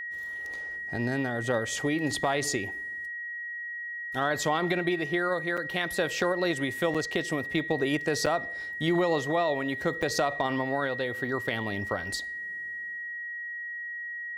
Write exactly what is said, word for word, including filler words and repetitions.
And then there's our sweet and spicy. All right, so I'm going to be the hero here at Camp Steph shortly as we fill this kitchen with people to eat this up. You will as well when you cook this up on Memorial Day for your family and friends.